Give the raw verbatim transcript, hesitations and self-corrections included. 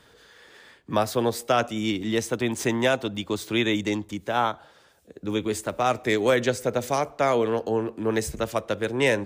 ma sono stati, gli è stato insegnato di costruire identità dove questa parte o è già stata fatta o, no, o non è stata fatta per niente.